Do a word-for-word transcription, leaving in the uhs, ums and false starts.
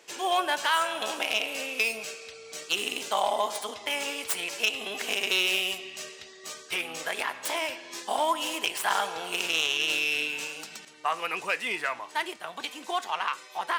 我那革命已多數第一次聽聽，聽得一切可以的聲音。大哥，能快進一下嗎？但你等不及聽歌潮了。好的。